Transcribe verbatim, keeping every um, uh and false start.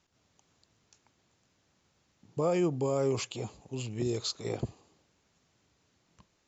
баю баюшки узбекская